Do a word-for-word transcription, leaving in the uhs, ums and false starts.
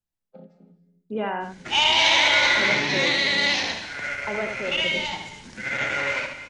Yeah. I went through it. I went through it for the test.